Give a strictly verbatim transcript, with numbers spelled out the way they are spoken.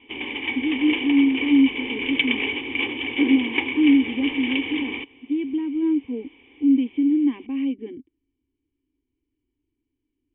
जेब्लाबो आंखौ उन्दैसिन होनना बाहायगोन।